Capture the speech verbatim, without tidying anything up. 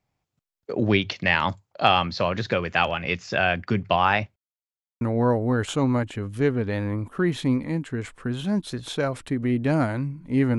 week now. Um, so I'll just go with that one. It's uh, Goodbye. In a world where so much of vivid and increasing interest presents itself to be done, even